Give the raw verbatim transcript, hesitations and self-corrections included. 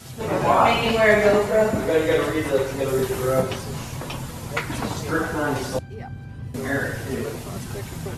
Making where I go from. You gotta, you gotta read the, you gotta read the roads. Strict on the yeah. Eric, too.